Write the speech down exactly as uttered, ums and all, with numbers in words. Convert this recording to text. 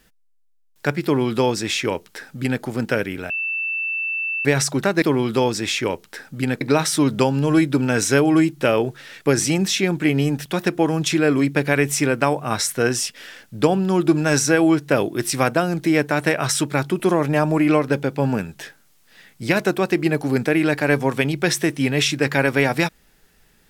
Capitolul douăzeci și opt. Binecuvântările. Vei asculta de capitolul douăzeci și opt. Bine glasul Domnului Dumnezeului tău, păzind și împlinind toate poruncile Lui pe care ți le dau astăzi, Domnul Dumnezeul tău îți va da întâietate asupra tuturor neamurilor de pe pământ. Iată toate binecuvântările care vor veni peste tine și de care vei avea